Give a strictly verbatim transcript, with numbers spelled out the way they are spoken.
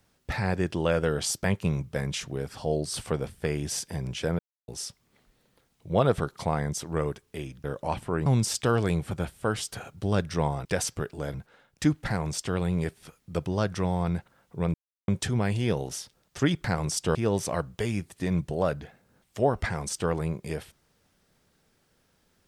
padded leather spanking bench with holes for the face and genitals. One of her clients wrote a they're offering pounds sterling for the first blood drawn. Desperate Len, two pounds sterling if the blood drawn runs to my heels. Three pounds sterling heels are bathed in blood. Four pounds sterling if